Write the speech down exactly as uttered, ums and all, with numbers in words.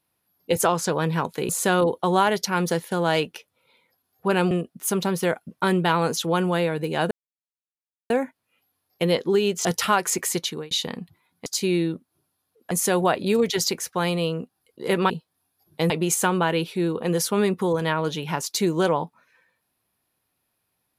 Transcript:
it's also unhealthy. So a lot of times I feel like when I'm, sometimes they're unbalanced one way or the other, and it leads a toxic situation to, and so what you were just explaining, it might, and might be somebody who, in the swimming pool analogy, has too little